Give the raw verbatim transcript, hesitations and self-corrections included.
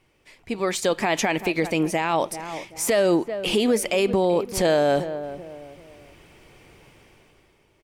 People were still kind of trying to figure things out. So he was able to